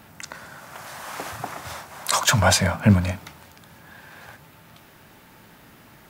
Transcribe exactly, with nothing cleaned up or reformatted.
걱정 마세요, 할머니.